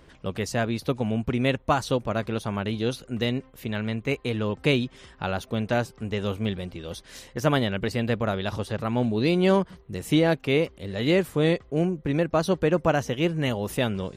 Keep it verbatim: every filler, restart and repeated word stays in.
lo que se ha visto como un primer paso para que los amarillos den finalmente el ok a las cuentas de dos mil veintidós. Esta mañana el presidente por Ávila, José Ramón Budiño, decía que el de ayer fue un primer paso, pero para seguir negociando.